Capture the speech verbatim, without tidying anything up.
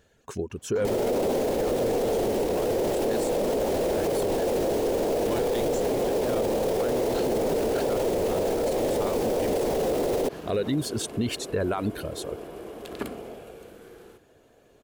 Quote zu erhöhen. Allerdings ist nicht der Landkreis